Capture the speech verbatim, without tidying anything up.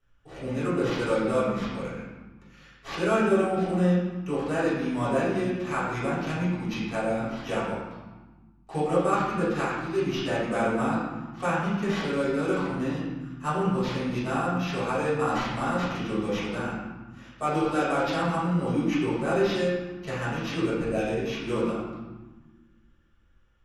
خونه رو به سرایدار میسپاره. سرایدار اون خونه دختر بیمادریه، تقریبا کمی کوچیک‌تر از جواد. کبرا وقتی به تحقیق بیشتری برآمد فهمید که سرایدار خونه همون حسین بینم شوهر معصومه است که جدا شدن و دختر بچه هم همون ملوک دخترشه که همه چی رو به پدرش یاد داد.